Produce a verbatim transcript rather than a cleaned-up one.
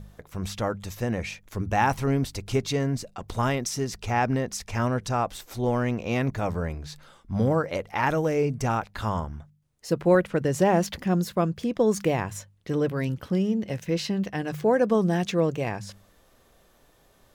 From start to finish. From bathrooms to kitchens, appliances, cabinets, countertops, flooring, and coverings. More at Adelaide dot com. Support for The Zest comes from Peoples Gas, delivering clean, efficient, and affordable natural gas.